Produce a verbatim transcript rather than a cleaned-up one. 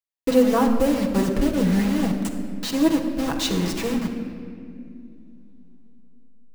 It had not been for the pin in her hands, she would have thought she was dreaming.